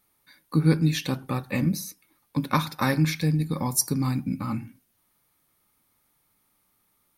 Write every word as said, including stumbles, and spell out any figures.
gehörten die Stadt Bad Ems und acht eigenständige Ortsgemeinden an.